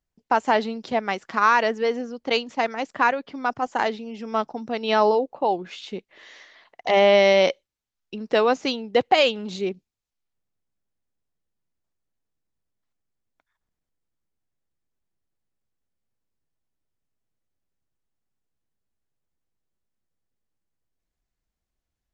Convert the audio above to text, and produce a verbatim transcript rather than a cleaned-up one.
passagem que é mais cara, às vezes o trem sai mais caro que uma passagem de uma companhia low cost. É, então, assim, depende.